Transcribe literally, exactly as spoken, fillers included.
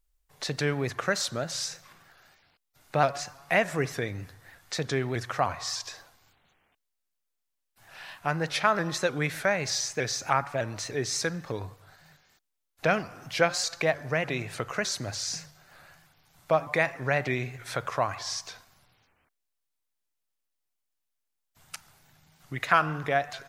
to do with Christmas, but everything to do with Christ. And the challenge that we face this Advent is simple. Don't just get ready for Christmas, but get ready for Christ. We can get